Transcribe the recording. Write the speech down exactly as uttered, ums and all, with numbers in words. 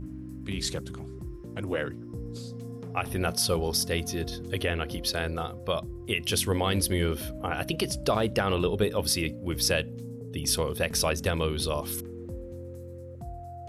be skeptical and wary. I think that's so well stated. Again, I keep saying that, but it just reminds me of, I think it's died down a little bit. Obviously, we've said these sort of exercise demos are